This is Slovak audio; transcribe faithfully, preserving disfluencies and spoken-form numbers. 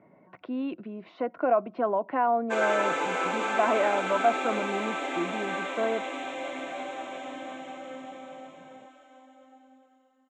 Vy všetko robíte lokálne, vy vo vašom mini štúdiu, to je